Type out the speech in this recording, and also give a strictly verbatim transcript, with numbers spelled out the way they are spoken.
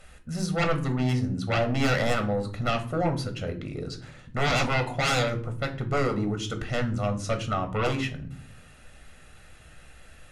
This is one of the reasons why mere animals cannot form such ideas, nor ever acquire the perfectibility which depends on such an operation.